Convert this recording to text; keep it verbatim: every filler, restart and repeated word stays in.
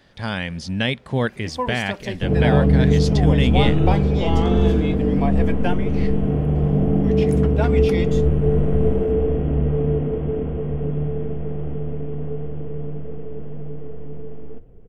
Times Night Court is back and America is tuning in. Banging it, and we might have a damage. We should damage it.